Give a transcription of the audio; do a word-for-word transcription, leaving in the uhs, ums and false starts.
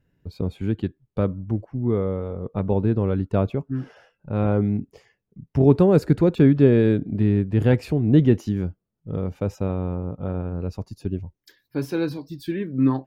C'est un sujet qui est pas beaucoup euh, abordé dans la littérature. Mm. Euh, pour autant, est-ce que toi, tu as eu des, des, des réactions négatives euh, face à, à la sortie de ce livre? Face à la sortie de ce livre, non.